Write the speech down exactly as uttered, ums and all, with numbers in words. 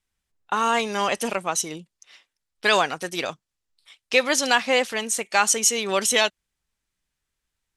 Ay, no, esto es re fácil. Pero bueno, te tiro. ¿Qué personaje de Friends se casa y se divorcia?